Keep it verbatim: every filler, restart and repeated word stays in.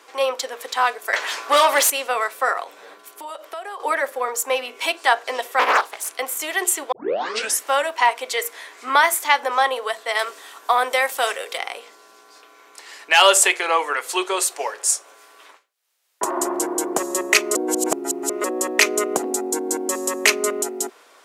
name to the photographer will receive a referral. Photo order forms may be picked up in the front office, and students who want to purchase photo packages must have the money with them on their photo day. Now let's take it over to Fluco Sports.